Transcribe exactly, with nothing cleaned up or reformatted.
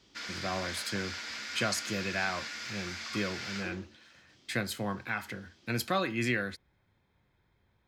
of dollars to just get it out and deal and then transform after. And it's probably easier